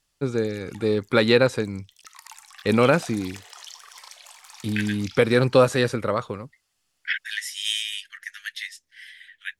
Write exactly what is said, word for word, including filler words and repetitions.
De de playeras en en horas y y perdieron todas ellas el trabajo, ¿no? Ándale, sí, porque no manches.